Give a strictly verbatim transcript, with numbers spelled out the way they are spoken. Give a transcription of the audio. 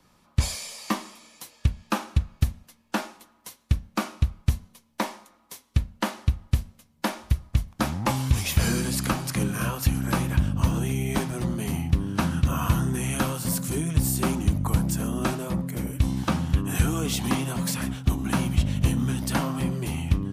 Ich mir doch gesagt, du bleib ich immer da mit mir.